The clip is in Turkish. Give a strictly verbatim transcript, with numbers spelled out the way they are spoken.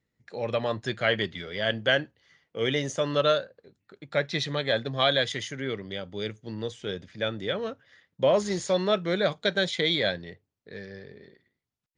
Orada mantığı kaybediyor. Yani, ben öyle insanlara k kaç yaşıma geldim hâlâ şaşırıyorum ya, bu herif bunu nasıl söyledi filan diye ama bazı insanlar böyle hakikaten şey yani, eee